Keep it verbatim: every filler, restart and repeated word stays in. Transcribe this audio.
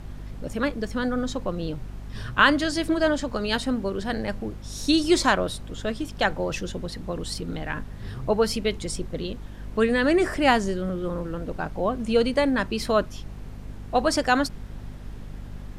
Το θέμα, το θέμα είναι το νοσοκομείο. Αν Τζοζεφ μου τα νοσοκομεία σου μπορούσαν να έχουν χίλιους αρρώστους, όχι διακόσιους όπως μπορούν σήμερα, όπως είπε και εσύ πριν, μπορεί να μην χρειάζεται τον ούλον το κακό, διότι ήταν να πεις ότι όπως έκανα